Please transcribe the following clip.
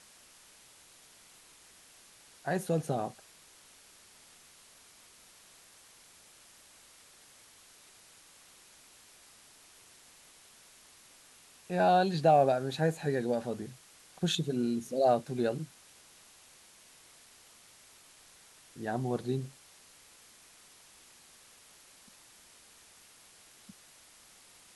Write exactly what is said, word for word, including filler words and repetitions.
عايز سؤال صعب. يا ليش دعوة بقى، مش عايز حاجة بقى فاضية. خش في السؤال على طول يلا. يا عم وريني.